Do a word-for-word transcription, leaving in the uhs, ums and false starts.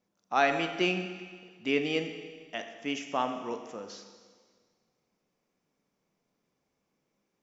I am meeting Damien at Fish Farm Road first.